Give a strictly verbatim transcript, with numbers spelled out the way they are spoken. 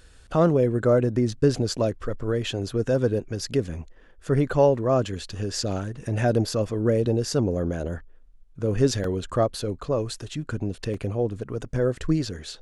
Conway regarded these businesslike preparations with evident misgiving, for he called Rogers to his side and had himself arrayed in a similar manner, though his hair was cropped so close that you couldn't have taken hold of it with a pair of tweezers.